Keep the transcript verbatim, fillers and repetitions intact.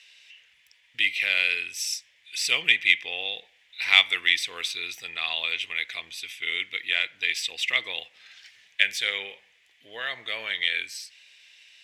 because so many people have the resources, the knowledge when it comes to food, but yet they still struggle. And so where I'm going is